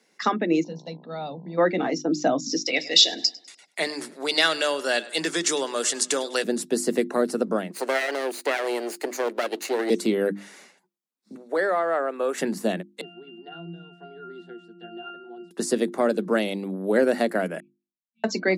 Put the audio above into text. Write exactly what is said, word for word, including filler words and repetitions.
companies, as they grow, reorganize themselves to stay efficient. And we now know that individual emotions don't live in specific parts of the brain. So there are no stallions controlled by the charioteer. Where are our emotions then? If we now know from your research that they're not in one specific part of the brain, where the heck are they? That's a great